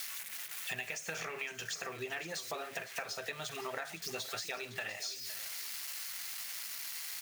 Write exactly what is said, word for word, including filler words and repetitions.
En aquestes reunions extraordinàries poden tractar-se temes monogràfics d'especial interès.